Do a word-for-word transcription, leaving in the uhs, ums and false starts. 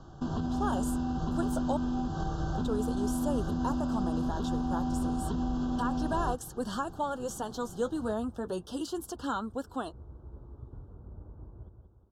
Plus, Prince factories that use safe and ethical manufacturing practices. Pack your bags with high-quality essentials you'll be wearing for vacations to come with Quint.